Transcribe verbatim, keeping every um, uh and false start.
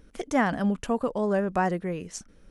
Sit down and we'll talk it all over by degrees.